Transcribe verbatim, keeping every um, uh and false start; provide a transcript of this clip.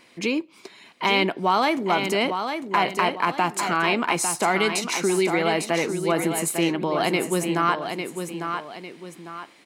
And while I loved it, while I loved at, it at, at that time, I started to truly realize that it wasn't sustainable, and it was not, and it was not, and it was not